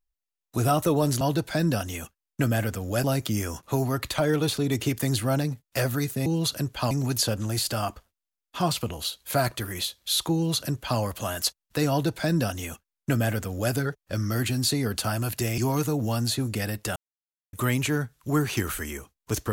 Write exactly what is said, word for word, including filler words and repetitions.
Without the ones all depend on you. No matter the weather, like you, who work tirelessly to keep things running, everything schools and power would suddenly stop. Hospitals, factories, schools, and power plants, they all depend on you. No matter the weather, emergency, or time of day, you're the ones who get it done. Grainger, we're here for you with